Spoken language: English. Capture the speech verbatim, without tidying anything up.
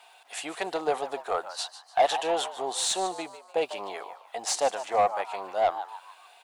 If you can deliver the goods, editors will soon be begging you instead of your begging them.